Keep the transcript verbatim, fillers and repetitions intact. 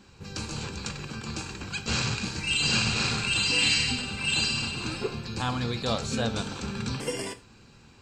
How many we got? Seven.